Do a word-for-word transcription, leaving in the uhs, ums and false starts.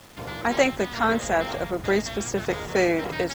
I think the concept of a breed-specific food is